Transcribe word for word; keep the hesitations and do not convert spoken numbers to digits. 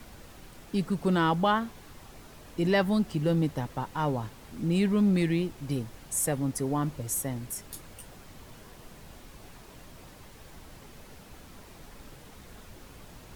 ikuku na-agba eleven kilometers per hour na iru mmiri dị seventy-one percent.